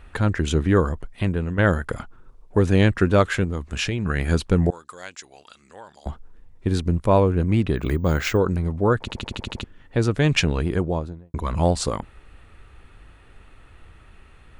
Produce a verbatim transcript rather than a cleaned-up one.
countries of Europe and in America, where the introduction of machinery has been more gradual and normal, it has been followed immediately by a shortening of work, as eventually it was in England also.